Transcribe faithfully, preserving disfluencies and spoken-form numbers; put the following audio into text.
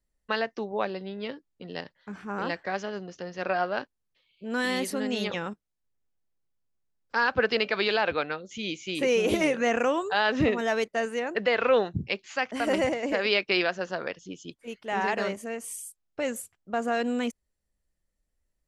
la tuvo a la niña en la, en Ajá. la casa donde está encerrada No y es es un una niña. niño. Ah, pero tiene cabello largo, ¿no? Sí, sí, es un Sí, niño. de Room, Ah, sí. como la habitación. The Room, exactamente. Sabía que ibas a saber, sí, sí. Sí, Entonces, claro, no, eso es, pues, basado en una